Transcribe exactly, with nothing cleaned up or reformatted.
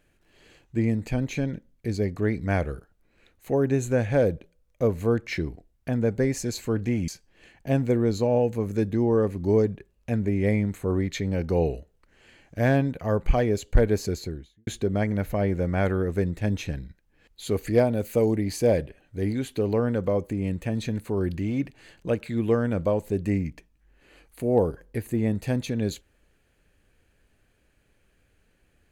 The intention is a great matter, for it is the head of virtue and the basis for deeds, and the resolve of the doer of good and the aim for reaching a goal. And our pious predecessors used to magnify the matter of intention. Sufyan ath-Thawri said, they used to learn about the intention for a deed like you learn about the deed. For if the intention is